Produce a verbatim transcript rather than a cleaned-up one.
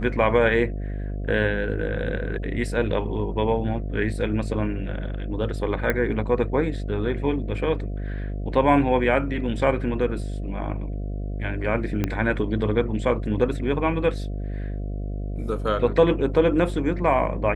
بيطلع بقى ايه، آه، يسأل أبو بابا ومامته، يسأل مثلا المدرس ولا حاجة، يقول لك اه ده كويس، ده زي الفل، ده شاطر. وطبعا هو بيعدي بمساعدة المدرس مع، يعني بيعدي في الامتحانات وبيجيب درجات بمساعدة المدرس اللي بياخد عنده درس. ده فعلا. فالطالب الطالب نفسه بيطلع ضعيف.